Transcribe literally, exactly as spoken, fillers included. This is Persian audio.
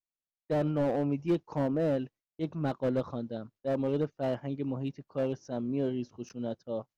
در ناامیدی کامل یک مقاله خواندم در مورد فرهنگ محیط کار سمی و ریزخشونت‌ها.